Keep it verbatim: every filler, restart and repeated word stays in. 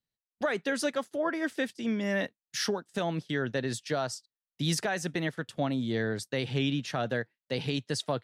Right. There's like a forty or fifty minute short film here that is just, these guys have been here for twenty years. They hate each other. They hate this fucking